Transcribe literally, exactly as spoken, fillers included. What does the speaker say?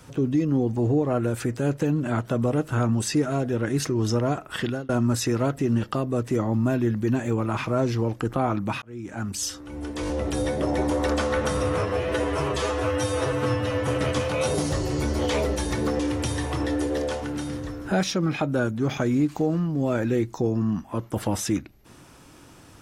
تدين ظهور لافتات اعتبرتها مسيئة لرئيس الوزراء خلال مسيرات نقابة عمال البناء والأحراج والقطاع البحري أمس. هاشم الحداد يحييكم وإليكم التفاصيل.